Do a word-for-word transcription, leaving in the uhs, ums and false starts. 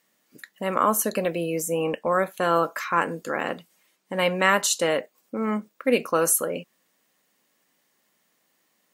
And I'm also going to be using Aurifil cotton thread, and I matched it mm, pretty closely.